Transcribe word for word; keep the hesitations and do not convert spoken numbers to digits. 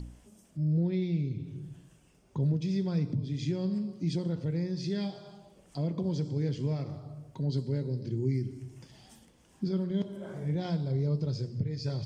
muy, con muchísima disposición, hizo referencia a ver cómo se podía ayudar, cómo se podía contribuir. Esa reunión era general, había otras empresas